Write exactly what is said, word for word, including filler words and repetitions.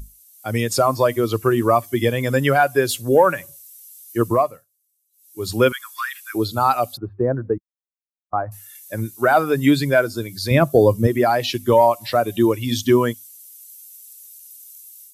I mean, it sounds like it was a pretty rough beginning. And then you had this warning. Your brother was living a life that was not up to the standard that you by. And rather than using that as an example of maybe I should go out and try to do what he's doing,